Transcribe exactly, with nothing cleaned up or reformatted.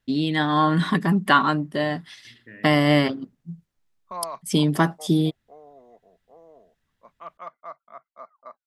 Ina, una cantante. Ok. Eh, Ah, sì, oh, oh, infatti, oh, oh, oh.